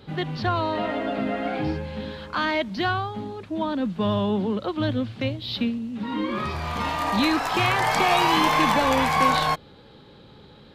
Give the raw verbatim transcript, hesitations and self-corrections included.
the toys. I don't want a bowl of little fishies. You can't take a goldfish